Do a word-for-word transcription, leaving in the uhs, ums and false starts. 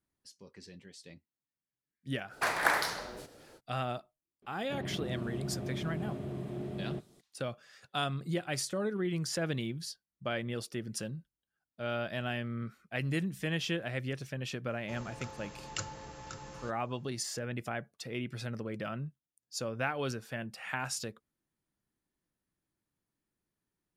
this book is interesting. Yeah. Uh, I actually am reading some fiction right now. Yeah. So, um, yeah, I started reading Seven Eves by Neil Stephenson. Uh, and I'm, I didn't finish it. I have yet to finish it, but I am, I think like probably seventy-five to eighty percent of the way done. So that was a fantastic